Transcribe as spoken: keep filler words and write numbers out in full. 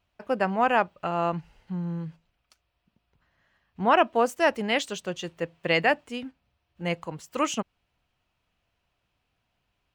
Tako da mora, uh, hmm, mora postojati nešto što ćete predati nekom stručnom